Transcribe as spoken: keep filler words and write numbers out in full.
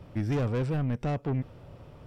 Παιδεία βέβαια μετά από